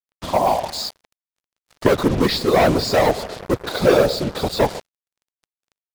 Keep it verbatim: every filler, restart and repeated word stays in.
pass. For I could wish that I myself were cursed and cut off